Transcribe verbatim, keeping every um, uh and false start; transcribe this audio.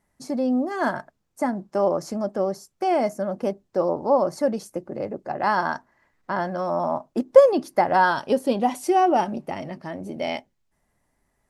インスリンがちゃんと仕事をして、その血糖を処理してくれるから、あの、いっぺんに来たら、要するにラッシュアワーみたいな感じで、